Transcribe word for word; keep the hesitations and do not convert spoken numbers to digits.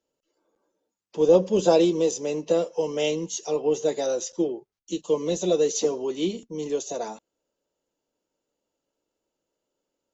Podeu posar-hi més menta o menys al gust de cadascú, i com més la deixeu bullir millor serà.